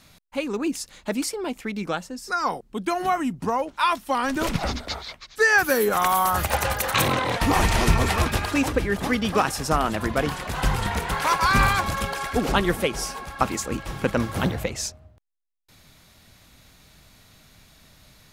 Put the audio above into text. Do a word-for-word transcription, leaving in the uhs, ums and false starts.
Hey, Luis, have you seen my three D glasses? No, but don't worry, bro. I'll find them. There they are. Please put your three D glasses on, everybody. Ooh, on your face, obviously. Put them on your face.